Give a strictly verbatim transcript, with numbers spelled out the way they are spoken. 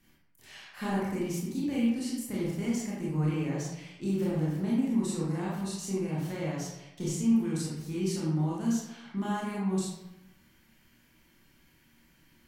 Χαρακτηριστική περίπτωση της τελευταίας κατηγορίας, η βραβευμένη δημοσιογράφος, συγγραφέας και σύμβουλος επιχειρήσεων μόδας Μάριο Μος...